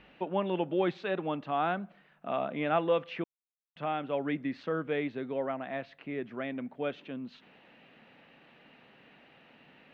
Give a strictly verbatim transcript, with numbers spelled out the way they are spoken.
But one little boy said one time, uh, and I love children. Sometimes I'll read these surveys. They go around and ask kids random questions.